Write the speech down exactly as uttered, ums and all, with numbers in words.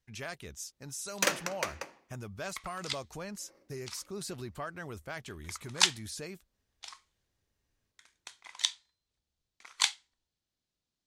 jackets, and so much more. And the best part about Quince, they exclusively partner with factories committed to safe,